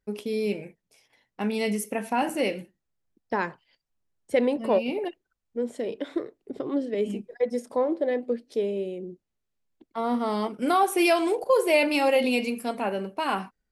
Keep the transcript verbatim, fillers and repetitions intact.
o que a menina disse pra fazer. Tá. Você me conta. Aí, né? Não sei. Vamos ver se tiver desconto, né? Porque. Aham. Nossa, e eu nunca usei a minha orelhinha de encantada no parque.